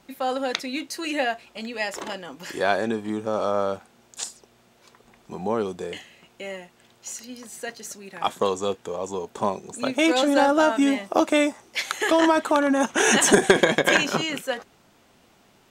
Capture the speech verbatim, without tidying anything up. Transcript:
You follow her too. You tweet her and you ask for her number. Yeah, I interviewed her uh, Memorial Day. Yeah, she's such a sweetheart. I froze up though. I was a little punk. I was you like, hey Trina, I love oh, you. Man. Okay, go in my corner now. See, she is such.